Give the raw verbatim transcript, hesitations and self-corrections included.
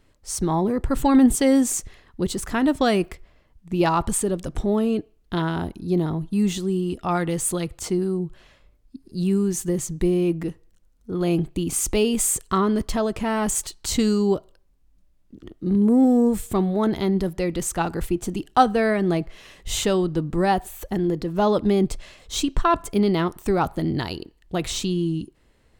smaller performances, which is kind of like the opposite of the point. Uh, you know, usually artists like to use this big, lengthy space on the telecast to move from one end of their discography to the other and like show the breadth and the development. She popped in and out throughout the night. Like she